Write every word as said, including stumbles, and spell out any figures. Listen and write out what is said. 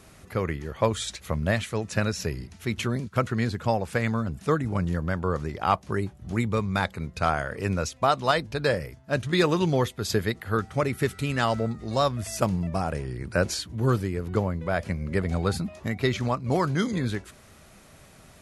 Cody, your host from Nashville, Tennessee, featuring Country Music Hall of Famer and thirty-one-year member of the Opry, Reba McEntire, in the spotlight today. And to be a little more specific, her twenty fifteen album, Love Somebody. That's worthy of going back and giving a listen. In case you want more new music